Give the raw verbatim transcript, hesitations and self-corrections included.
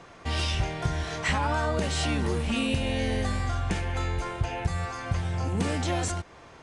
How I wish you were here. We're just